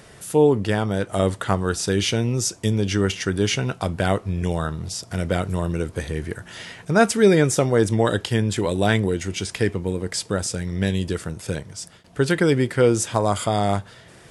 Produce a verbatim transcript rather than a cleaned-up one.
full gamut of conversations in the Jewish tradition about norms and about normative behavior. And that's really in some ways more akin to a language which is capable of expressing many different things, particularly because halacha